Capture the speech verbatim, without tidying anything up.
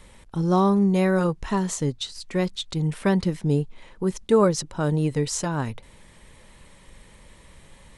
A long, narrow passage stretched in front of me, with doors upon either side.